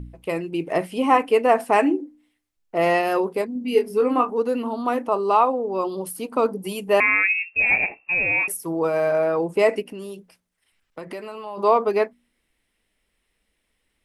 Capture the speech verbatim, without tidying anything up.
كان بيبقى فيها كده فن. آه وكانوا بيبذلوا مجهود ان هم يطلعوا موسيقى جديدة و... وفيها تكنيك. فكان الموضوع بجد